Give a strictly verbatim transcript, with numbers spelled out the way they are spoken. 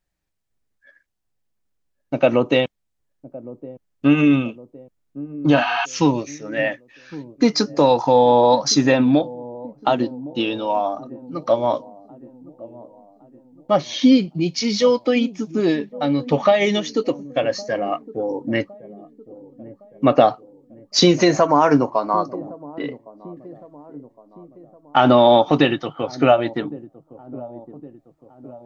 なんか露店、うん。いやー、そうですよね。で、ちょっとこう、自然もあるっていうのは、なんかまあ、まあ、非日常と言いつつ、あの、都会の人とかからしたら、こう、め、また、新鮮さもあるのかなと思って、あの、ホテルとかを比べても。